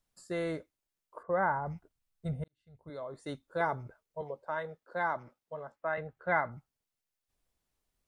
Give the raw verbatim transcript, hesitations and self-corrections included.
say crab in Haitian Creole. You say crab. One more time, crab. One last time, crab.